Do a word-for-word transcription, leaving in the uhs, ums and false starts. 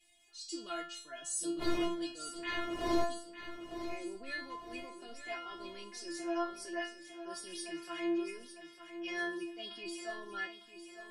It's too large for us, so we normally go to Okay, well, we're, we'll, we will post out all the links as well so that listeners can find you. And we thank you so much